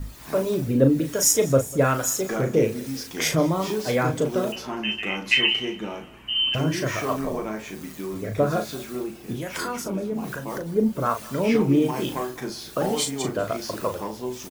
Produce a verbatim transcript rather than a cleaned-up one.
Pani vilambitasya basyanasya krite kshamam ayachata. God's okay, God. Show me what I should be doing. This is really his church. Show me my heart. Show me my heart, because all your pieces of puzzles